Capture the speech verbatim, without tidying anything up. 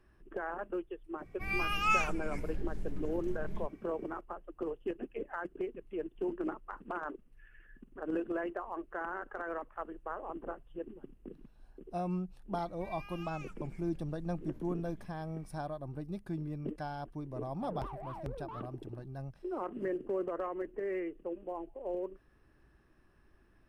ការដូចជាសមាជិកសមាជិកនៅអាមេរិកមួយចំនួនដែលគ្រប់គ្រងគណៈបកសង្គ្រោះជាតិនេះគេអាចពាក្យទៅទានជូនគណៈបកបានដែលលើកលែងដល់អង្គការក្រៅរដ្ឋាភិបាលអន្តរជាតិអឹមបាទអូអរគុណបានបំភ្លឺចំណុចហ្នឹងពីព្រោះនៅខាងសហរដ្ឋអាមេរិកនេះគឺមានការព្រួយបារម្ភបាទខ្ញុំចាប់អារម្មណ៍ចំណុចហ្នឹងអត់មានព្រួយបារម្ភទេសូមបងប្អូន